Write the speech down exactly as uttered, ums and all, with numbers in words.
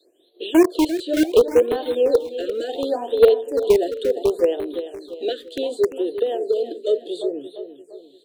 Jean Christian était marié à Marie-Henriette de la Tour d'Auvergne, marquise de Bergen-op-Zoom.